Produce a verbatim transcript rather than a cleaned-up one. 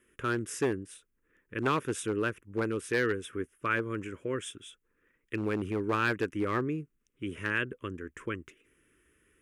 time since, an officer left Buenos Aires with five hundred horses, and when he arrived at the army, he had under twenty.